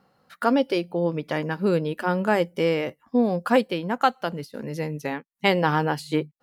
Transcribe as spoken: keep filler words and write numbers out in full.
深めていこうみたいな風に考えて、本を書いていなかったんですよね、全然。変な話。